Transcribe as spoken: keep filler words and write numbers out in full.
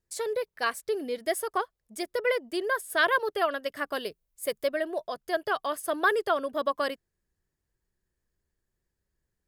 ଆକ୍ସନ୍‌ରେ casting ନିର୍ଦ୍ଦେଶକ ଯେତେବେଳେ ଦିନସାରା ମୋତେ ଅଣଦେଖା କଲେ, ସେତେବେଳେ ମୁଁ ଅତ୍ୟନ୍ତ ଅସମ୍ମାନିତ ଅନୁଭବ କରି